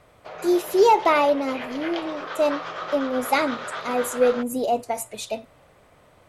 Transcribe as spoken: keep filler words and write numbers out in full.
Die Vierbeiner wühlten im Sand, als würden sie etwas bestimmen.